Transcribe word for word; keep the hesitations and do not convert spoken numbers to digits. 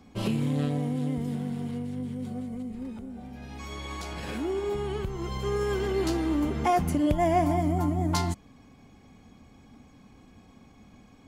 At last.